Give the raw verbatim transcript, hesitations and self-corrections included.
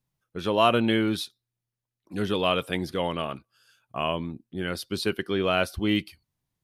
There's a lot of news. There's a lot of things going on. Um, you know, specifically last week,